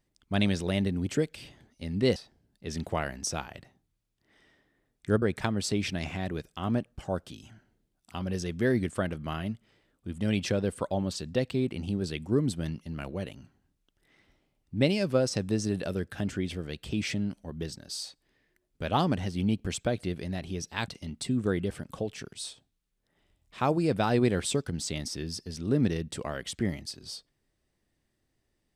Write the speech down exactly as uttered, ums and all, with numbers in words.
My name is Landon Wietrich, and this is Inquire Inside. You remember a conversation I had with Amit Parkhi. Amit is a very good friend of mine. We've known each other for almost a decade, and he was a groomsman in my wedding. Many of us have visited other countries for vacation or business, but Amit has a unique perspective in that he has acted in two very different cultures. How we evaluate our circumstances is limited to our experiences.